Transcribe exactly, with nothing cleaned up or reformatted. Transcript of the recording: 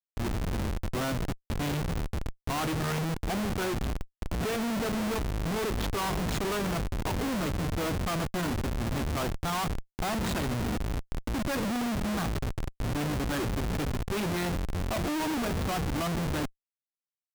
Martin, Homburg, B M W, Nordic Star and Salona are all making first-time appearances in Midnight Tower and Sailing. The don't really matter. The dates that could be here are all on the website of London Based.